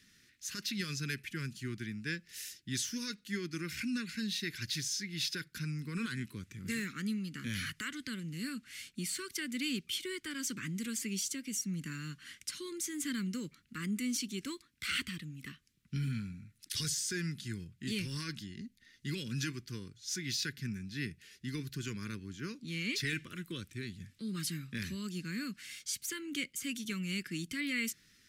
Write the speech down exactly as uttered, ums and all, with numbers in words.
사칙 연산에 필요한 기호들인데 이 수학 기호들을 한날 한시에 같이 쓰기 시작한 거는 아닐 것 같아요. 네, 아닙니다. 네. 다 따로따로인데요. 이 수학자들이 필요에 따라서 만들어 쓰기 시작했습니다. 처음 쓴 사람도 만든 시기도 다 다릅니다. 음, 덧셈 기호, 이 예. 더하기 이거 언제부터 쓰기 시작했는지 이거부터 좀 알아보죠. 예. 제일 빠를 것 같아요, 이게. 어, 맞아요. 예. 더하기가요. 십삼 세기경에 그 이탈리아의